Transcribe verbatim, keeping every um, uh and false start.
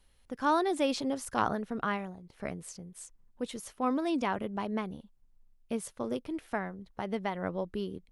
The colonization of Scotland from Ireland, for instance, which was formerly doubted by many, is fully confirmed by the Venerable Bede.